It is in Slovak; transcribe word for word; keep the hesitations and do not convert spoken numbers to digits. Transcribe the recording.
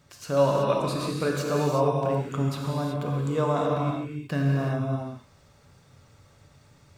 chcel, ako si si predstavoval pri koncipovaní toho diela, aby ten